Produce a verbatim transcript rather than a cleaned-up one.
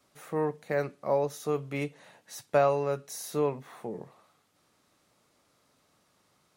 Sulfur can also be spelled sulphur.